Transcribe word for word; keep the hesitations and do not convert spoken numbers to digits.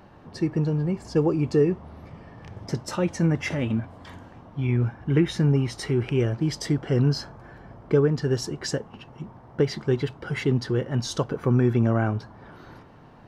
two pins underneath. So what you do to tighten the chain, you loosen these two here. These two pins go into this, except basically just push into it and stop it from moving around.